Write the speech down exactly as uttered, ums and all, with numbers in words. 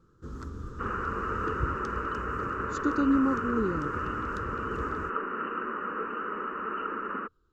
Что-то не могу я.